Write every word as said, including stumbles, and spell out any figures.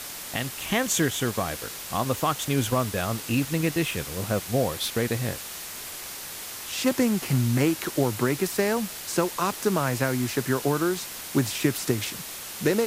and cancer survivor. On the Fox News Rundown Evening Edition, we'll have more straight ahead. Shipping can make or break a sale, so optimize how you ship your orders with ShipStation. They make